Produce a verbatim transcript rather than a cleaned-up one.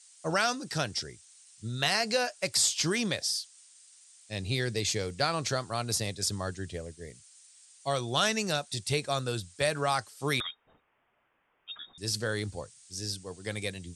around the country, MAGA extremists, and here they show Donald Trump, Ron DeSantis, and Marjorie Taylor Greene, are lining up to take on those bedrock free. This is very important because this is where we're going to get into